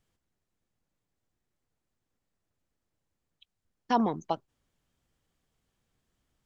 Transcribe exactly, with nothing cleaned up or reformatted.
Tamam bak.